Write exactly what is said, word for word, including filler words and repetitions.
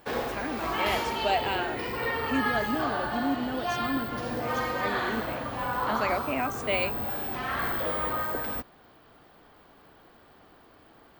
Time, I guess, but um, he'd be like, no, like, you need to know what's wrong with you guys. Why are you leaving? I was like, okay, I'll stay.